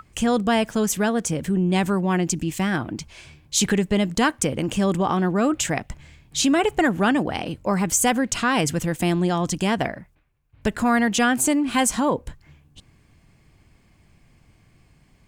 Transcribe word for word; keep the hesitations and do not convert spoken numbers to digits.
killed by a close relative who never wanted to be found. She could have been abducted and killed while on a road trip. She might have been a runaway or have severed ties with her family altogether. But Coroner Johnson has hope.